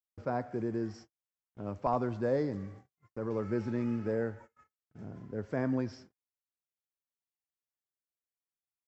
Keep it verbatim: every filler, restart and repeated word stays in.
the fact that it is uh, Father's Day and several are visiting their uh, their families